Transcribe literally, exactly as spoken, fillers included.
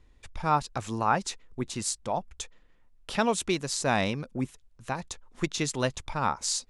part of light which is stopped cannot be the same with that which is let pass.